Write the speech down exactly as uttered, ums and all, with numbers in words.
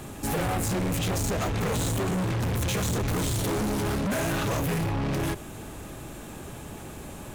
Ztrácený v čase a prostoru, v čase prostoru mé hlavy.